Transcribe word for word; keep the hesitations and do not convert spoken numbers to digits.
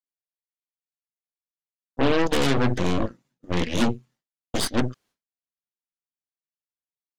Will they ever be really, isn't it?